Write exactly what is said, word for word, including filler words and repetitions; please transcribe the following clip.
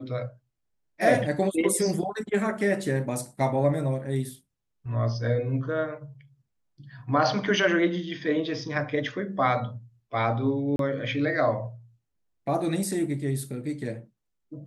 É, É, é como se fosse um esse, vôlei de raquete, é básico, com a bola menor, é isso. nossa, eu nunca. O máximo que eu já joguei de diferente assim, raquete foi Pado. Pado eu achei legal. Pado, eu nem sei o que que é isso, cara. O que que é?